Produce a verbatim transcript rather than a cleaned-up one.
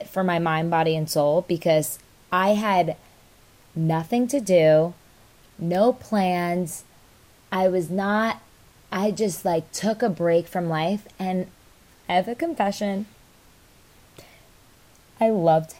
for my mind, body, and soul, because I had nothing to do, no plans. I was not, I just like took a break from life. And I have a confession. I loved